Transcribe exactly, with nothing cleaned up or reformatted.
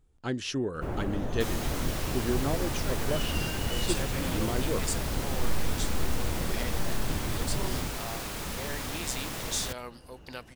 I'm sure I'm indebted for your knowledge of Russian assisting in my work. Very easy. Just um, open up